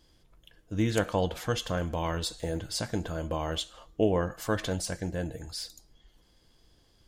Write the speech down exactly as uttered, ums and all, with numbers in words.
These are called first-time bars and second-time bars, or first and second endings.